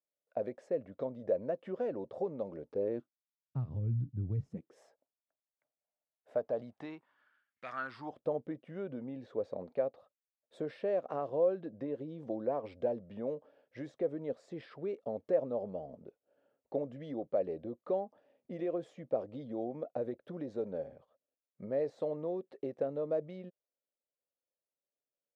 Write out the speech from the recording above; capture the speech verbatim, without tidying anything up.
avec celle du candidat naturel au trône d'Angleterre, Harold de Wessex. Fatalité, par un jour tempétueux de mille soixante-quatre, ce cher Harold dérive au large d'Albion jusqu'à venir s'échouer en terre normande. Conduit au palais de Caen, il est reçu par Guillaume avec tous les honneurs. Mais son hôte est un homme habile